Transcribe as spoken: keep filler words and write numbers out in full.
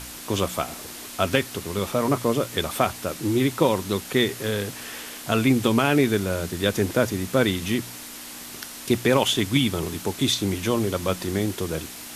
cosa fare. Ha detto che voleva fare una cosa e l'ha fatta. Mi ricordo che eh, all'indomani del, degli attentati di Parigi, che però seguivano di pochissimi giorni l'abbattimento del